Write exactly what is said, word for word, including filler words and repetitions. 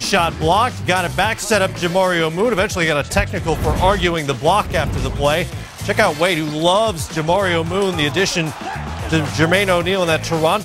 Shot blocked, got it back, set up Jamario Moon. Eventually got a technical for arguing the block after the play. Check out Wade, who loves Jamario Moon, the addition to Jermaine O'Neal in that Toronto